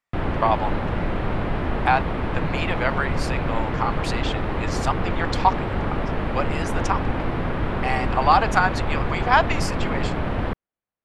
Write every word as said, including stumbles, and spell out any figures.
problem. At the meat of every single conversation is something you're talking about. What is the topic? And a lot of times, you know, we've had these situations